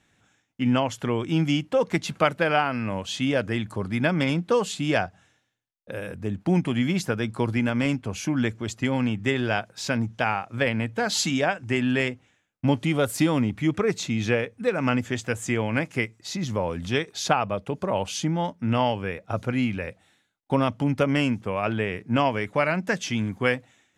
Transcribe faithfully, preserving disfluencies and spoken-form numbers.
il nostro invito, che ci parleranno sia del coordinamento, sia eh, del punto di vista del coordinamento sulle questioni della sanità veneta, sia delle motivazioni più precise della manifestazione che si svolge sabato prossimo nove aprile con appuntamento alle nove e quarantacinque